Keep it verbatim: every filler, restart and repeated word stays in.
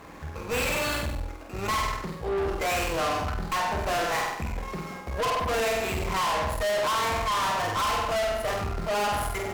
Reading maths all day long. I prefer Mac. What phone do you have? So I have an iPhone seven Plus.